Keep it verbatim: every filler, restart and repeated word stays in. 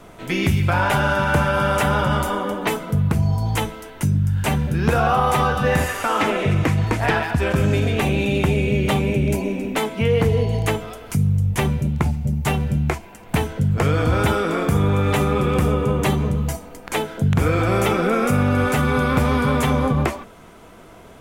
Be found. Lord, they're coming after me. Yeah. Uh, uh, uh.